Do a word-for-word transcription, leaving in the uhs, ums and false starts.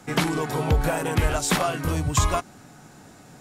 Duro como caer en el asfalto y buscar